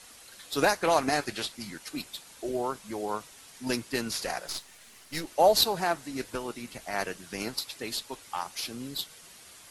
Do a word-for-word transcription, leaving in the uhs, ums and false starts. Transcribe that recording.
So that could automatically just be your tweet or your LinkedIn status. You also have the ability to add advanced Facebook options